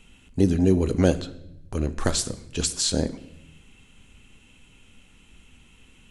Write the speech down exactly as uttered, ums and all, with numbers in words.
Neither knew what it meant, but impressed them just the same.